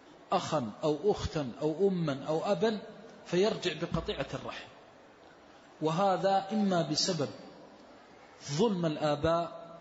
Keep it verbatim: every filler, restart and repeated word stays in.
أخا أو أختا أو أما أو أبا فيرجع بقطيعة الرحم. وهذا إما بسبب ظلم الآباء